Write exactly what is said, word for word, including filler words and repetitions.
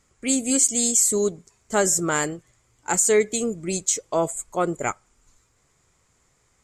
previously sued Tasman, asserting breach of contract.